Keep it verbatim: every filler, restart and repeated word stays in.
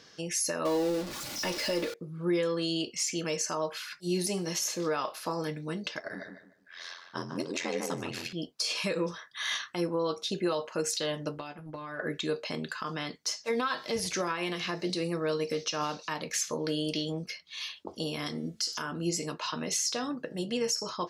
So I could really see myself using this throughout fall and winter. Um, I'm going to try this on my feet too. I will keep you all posted in the bottom bar or do a pinned comment. They're not as dry, and I have been doing a really good job at exfoliating and um, using a pumice stone, but maybe this will help